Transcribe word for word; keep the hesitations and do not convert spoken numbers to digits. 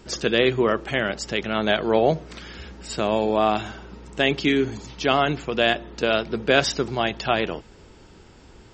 today who are parents taking on that role. So uh, thank you, John, for that, uh, the best of my title.